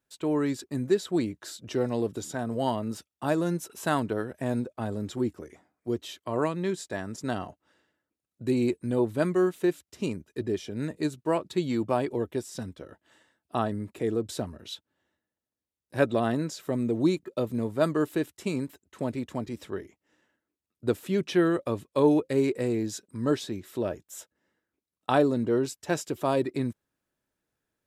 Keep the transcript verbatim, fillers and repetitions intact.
Stories in this week's Journal of the San Juans, Islands Sounder, and Islands Weekly, which are on newsstands now. The November fifteenth edition is brought to you by Orcas Center. I'm Caleb Summers. Headlines from the week of November fifteenth, twenty twenty-three. The future of O A A's Mercy flights. Islanders testified in